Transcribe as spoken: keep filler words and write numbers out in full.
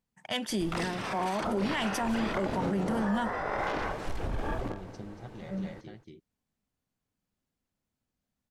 Em chỉ uh, có bốn ngày trong ở Quảng Bình thôi đúng không? Xin sắp lẹ lẹ cho chị.